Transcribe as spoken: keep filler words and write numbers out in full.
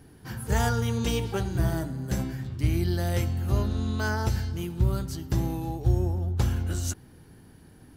Telling me banana, daylight come out, me want to go.